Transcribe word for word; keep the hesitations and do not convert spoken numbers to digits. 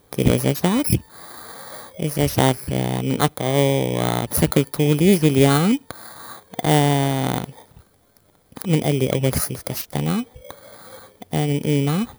les exemples. الدجاج بنقطعه بشكل طولي جوليان. بنقلي أول شي الكستنة من قيمة،